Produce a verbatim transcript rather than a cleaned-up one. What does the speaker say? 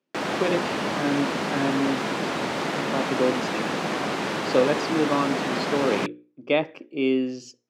quit it and and thought to go and sleep. So let's move on to the story. Gek is